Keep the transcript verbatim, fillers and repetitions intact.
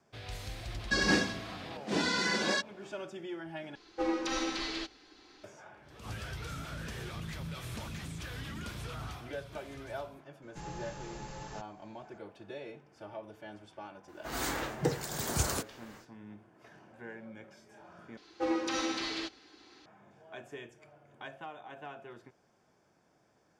Welcome to Crescendo T V, we're hanging out. You guys put out your new album, Infamous, exactly um, a month ago today, so how have the fans responded to that? Some very mixed feelings. I'd say it's, I thought, I thought there was